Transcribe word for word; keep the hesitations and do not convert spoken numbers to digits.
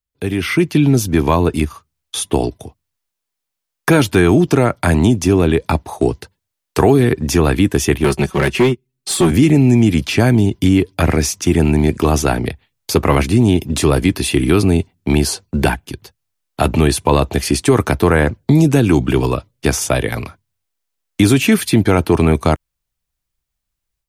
решительно сбивало их с толку. Каждое утро они делали обход. Трое деловито серьезных врачей с уверенными речами и растерянными глазами в сопровождении деловито серьезной мисс Даккет, одной из палатных сестер, которая недолюбливала Яссариана. Изучив температурную карту,